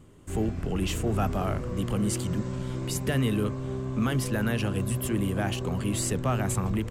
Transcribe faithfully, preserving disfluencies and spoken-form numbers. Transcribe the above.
pour les chevaux vapeur des premiers skidoo. Puis cette année-là, même si la neige aurait dû tuer les vaches, qu'on réussissait pas à rassembler